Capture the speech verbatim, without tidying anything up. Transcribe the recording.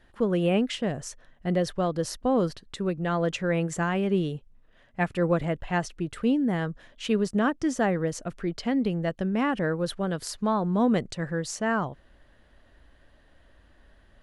equally anxious and as well disposed to acknowledge her anxiety. After what had passed between them, she was not desirous of pretending that the matter was one of small moment to herself.